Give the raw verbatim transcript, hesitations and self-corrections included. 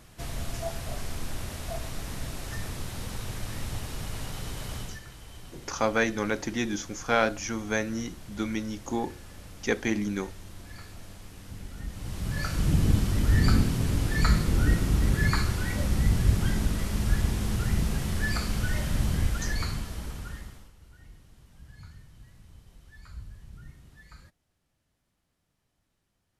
Il travaille dans l'atelier de son frère Giovanni Domenico Capellino.